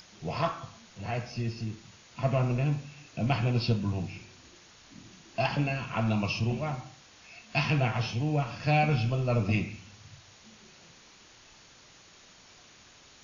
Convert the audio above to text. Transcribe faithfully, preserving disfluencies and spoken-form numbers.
وحق الهيئات السياسيه حد عملناهم ما احنا نشبلهمش. احنا عندنا مشروع، احنا مشروع خارج من الارضين.